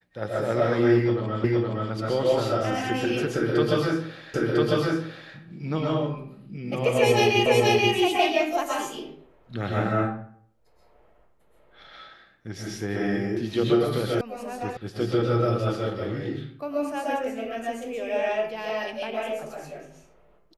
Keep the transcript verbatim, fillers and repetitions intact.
Has has leído con algunas cosas, etcétera, etcétera. Entonces, entonces, no, no, Es que si hay no. veces, hay veces que ya es fácil. Ajá. Este, y yo no estoy, ¿Cómo sabes? estoy tratando de hacer reír. ¿Cómo sabes que no me has hecho llorar ya en varias ocasiones?